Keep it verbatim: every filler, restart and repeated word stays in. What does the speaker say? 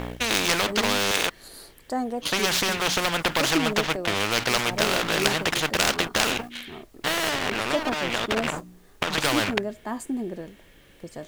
y el otro eh, sigue siendo solamente parcialmente efectivo, o sea que la mitad de la gente que se trata y tal, eh, lo logra y la otra no, básicamente.